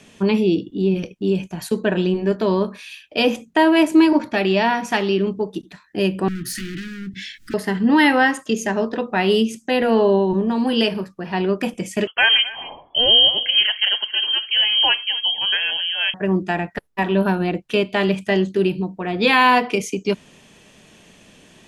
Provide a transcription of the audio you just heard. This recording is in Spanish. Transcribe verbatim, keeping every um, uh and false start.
y, y- y está súper lindo todo. Esta vez me gustaría salir un poquito, eh, conocer cosas nuevas, quizás otro país, pero no muy lejos, pues algo que esté cerca. Preguntar a Carlos a ver qué tal está el turismo por allá, qué sitios